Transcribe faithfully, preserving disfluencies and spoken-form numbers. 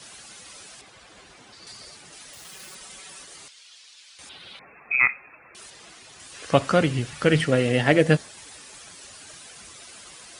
فكري فكري شوية، هي حاجة تافهة.